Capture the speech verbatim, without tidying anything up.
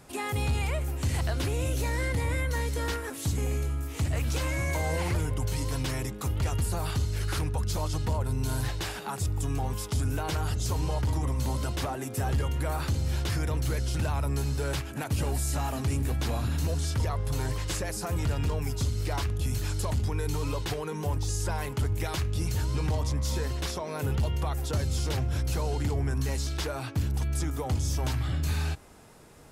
미안해 말도 없이 yeah. 오늘도 비가 내릴 것 같아 흠뻑 젖어버렸네 아직도 멈추질 않아 저 먹구름보다 빨리 달려가 그럼 될 줄 알았는데 나 겨우 사람인가 봐 몹시 아프네 세상이란 놈이 지갑기 덕분에 눌러보는 먼지 쌓인 되감기 넘어진 채 청하는 엇박자의 춤 겨울이 오면 내 시자 더 뜨거운 숨